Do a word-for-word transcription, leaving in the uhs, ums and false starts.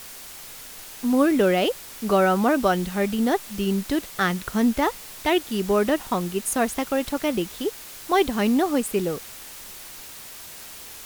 মোৰ ল'ৰাই গৰমৰ বন্ধৰ দিনত দিনটোত আঠ ঘণ্টা তাৰ কীবৰ্ডত সংগীত চৰ্চা কৰি থকা দেখি মই ধন্য হৈছিলোঁ।